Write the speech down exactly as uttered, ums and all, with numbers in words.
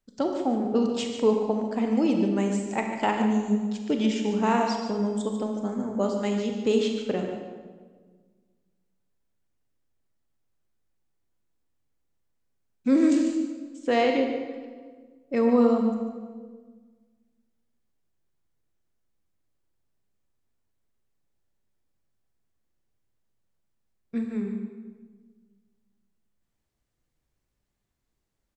Tão fome. Eu, tipo, eu como carne moída, mas a carne, tipo, de churrasco, eu não sou tão fã, não. Eu gosto mais de peixe e frango. Sério? Eu amo. Uhum.